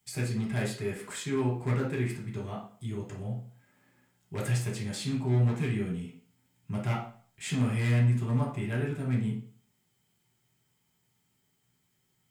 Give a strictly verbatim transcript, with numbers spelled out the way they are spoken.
人たちに対して復讐を企てる人々がいようとも、私たちが信仰を持てるように、また主の平安にとどまっていられるために、